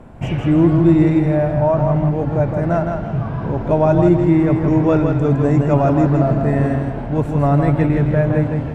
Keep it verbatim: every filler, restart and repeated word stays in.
Institute भी यही है। और हम वो कहते हैं ना, वो कवाली की अप्रूवल जो नई कवाली बनाते हैं वो सुनाने के लिए पहले